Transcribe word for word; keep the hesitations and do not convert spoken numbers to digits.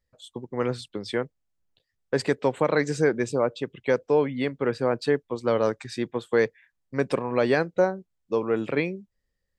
pues, como que la suspensión. Es que todo fue a raíz de ese, de ese bache, porque iba todo bien, pero ese bache, pues la verdad que sí, pues fue, me tronó la llanta, dobló el ring,